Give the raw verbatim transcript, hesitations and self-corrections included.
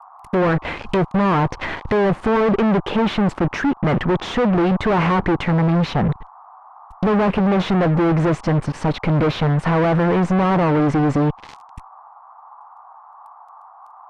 Or, if not, they afford indications for treatment which should lead to a happy termination. The recognition of the existence of such conditions, however, is not always easy.